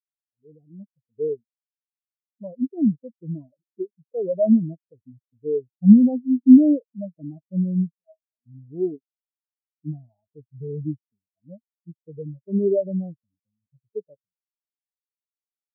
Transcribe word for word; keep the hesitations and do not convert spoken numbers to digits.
いろいろありましたけど、まあ以前にちょっとまあ、一回話題になったりしますけど、カメラ好きのなんかまとめみたいなものを、まあ、ちょっと同義っていうかね、一緒でまとめられないかみたいなこととか、